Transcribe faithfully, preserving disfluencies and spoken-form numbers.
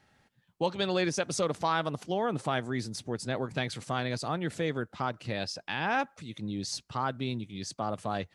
Welcome in the latest episode of Five on the Floor on the Five Reasons Sports Network. Thanks for finding us on your favorite podcast app. You can use Podbean, you can use Spotify,